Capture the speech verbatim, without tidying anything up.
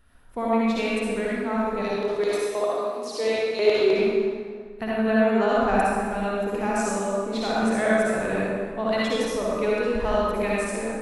forming chains and breaking off again with great sport and constrained gaiety. And whenever Love passed in front of the castle, he shot his arrows at it, while interest spoke gilded help against it.